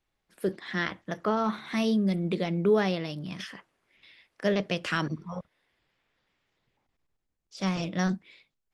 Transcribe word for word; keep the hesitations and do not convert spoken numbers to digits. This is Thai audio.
ฝึกหัดแล้วก็ให้เงินเดือนด้วยอะไรเงี้ยค่ะก็เลยไปทำเพราะใช่แล้ว